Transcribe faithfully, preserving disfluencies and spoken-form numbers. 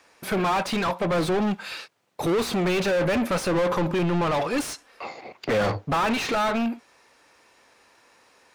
für Martin, auch bei so einem großen Major-Event, was der World Grand Prix nun mal auch ist. Ja. Barney schlagen.